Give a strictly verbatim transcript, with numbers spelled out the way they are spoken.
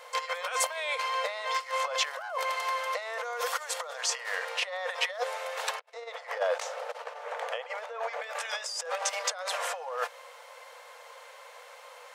That's me. And Peter Fletcher. And are the Cruz brothers here, Chad and Jeff. And you guys. And even though we've been through this seventeen times before,